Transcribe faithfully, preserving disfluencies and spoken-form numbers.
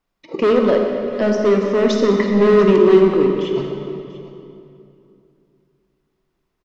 Gaelic as their first and community language.